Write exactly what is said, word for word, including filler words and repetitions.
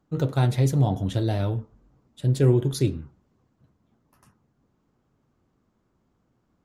กับการใช้สมองของฉันแล้วฉันจะรู้ทุกสิ่ง